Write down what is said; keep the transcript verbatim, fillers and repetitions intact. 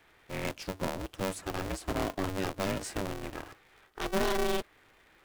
죽어 두 사람이 서로 언약을 세우니라. 아브라함이